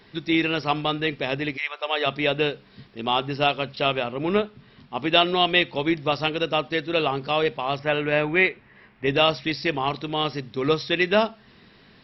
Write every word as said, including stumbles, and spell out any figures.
තීරණ සම්බන්ධයෙන් පැහැදිලි කිරීම තමයි අපි අද මේ මාධ්‍ය සාකච්ඡාවේ අරමුණ. අපි දන්නවා මේ කොවිඩ් වසංගත තත්ත්වය තුළ ලංකාවේ පාසල් වැව්වේ දෙදාස් විස්සේ මාර්තු මාසේ දොළොස් වෙනිදා